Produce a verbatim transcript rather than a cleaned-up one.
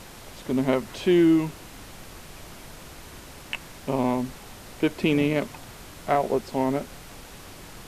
It's going to have two um, fifteen amp outlets on it.